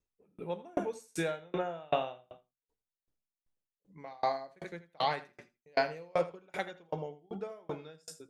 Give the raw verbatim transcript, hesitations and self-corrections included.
والله بُص يعني أنا مع فكرة عادي، يعني هو كل حاجة تبقى موجودة والناس